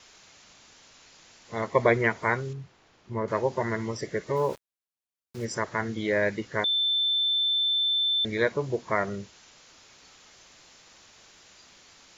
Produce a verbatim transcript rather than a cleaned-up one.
uh, kebanyakan menurut aku pemain musik itu misalkan dia dikasih dilihat tuh bukan